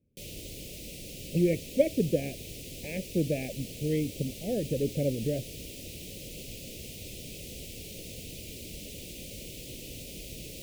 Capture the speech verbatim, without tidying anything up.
You expected that after that and create some art that it kind of addressed.